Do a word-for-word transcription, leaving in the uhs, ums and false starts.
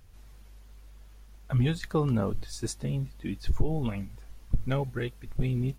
A musical note sustained to its full length, with no break between it